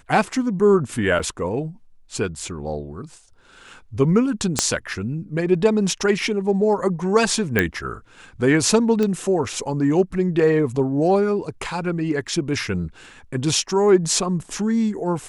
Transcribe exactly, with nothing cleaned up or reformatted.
"After the bird fiasco," said Sir Lulworth, "the militant section made a demonstration of a more aggressive nature. They assembled in force on the opening day of the Royal Academy exhibition and destroyed some three or